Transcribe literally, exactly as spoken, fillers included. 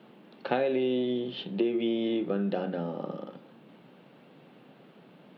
Kailash Devi Vandana.